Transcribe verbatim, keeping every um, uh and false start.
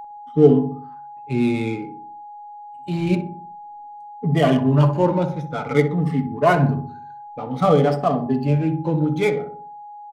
So, eh, y de alguna forma se está reconfigurando. Vamos a ver hasta dónde llega y cómo llega.